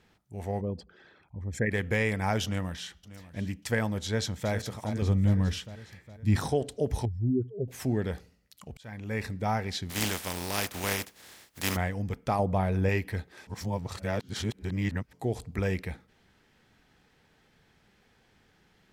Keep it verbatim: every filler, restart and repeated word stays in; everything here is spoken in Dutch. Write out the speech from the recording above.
Bijvoorbeeld over V D B en huisnummers. En die tweehonderdzesenvijftig andere nummers die God opgevoerd opvoerde op zijn legendarische wielen van lightweight, die mij onbetaalbaar leken, waarvan we de nier kocht bleken.